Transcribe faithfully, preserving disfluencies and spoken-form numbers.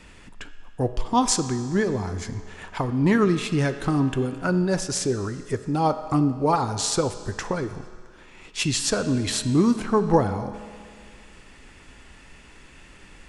or possibly realizing how nearly she had come to an unnecessary, if not unwise, self-betrayal, she suddenly smoothed her brow